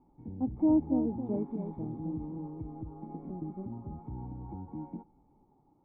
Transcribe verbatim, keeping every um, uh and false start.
Of course I was joking about that.